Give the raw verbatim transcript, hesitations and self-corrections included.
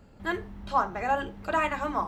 งั้นถอนไปก็ได้นะคะหมอ